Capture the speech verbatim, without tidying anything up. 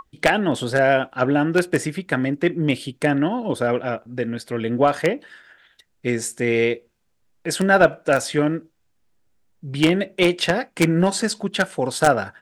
mexicanos, o sea, hablando específicamente mexicano, o sea, a- de nuestro lenguaje, este, es una adaptación bien hecha que no se escucha forzada.